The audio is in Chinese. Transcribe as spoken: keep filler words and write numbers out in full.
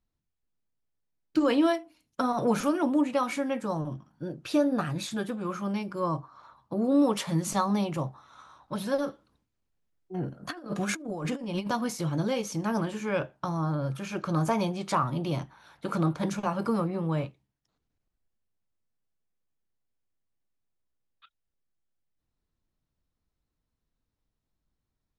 对，因为嗯、呃我说那种木质调是那种嗯偏男士的，就比如说那个乌木沉香那种，我觉得嗯，他可能不是我这个年龄段会喜欢的类型，他可能就是呃就是可能再年纪长一点，就可能喷出来会更有韵味。